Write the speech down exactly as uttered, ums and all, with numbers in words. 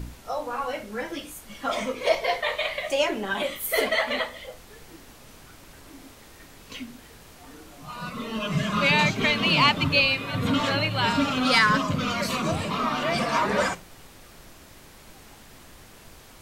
Oh wow, it really spilled. Damn nuts. We are currently at the game. It's really loud. Yeah.